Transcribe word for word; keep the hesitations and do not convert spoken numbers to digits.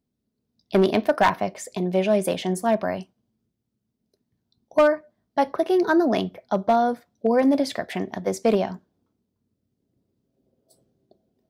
in the Infographics and Visualizations library, or by clicking on the link above or in the description of this video.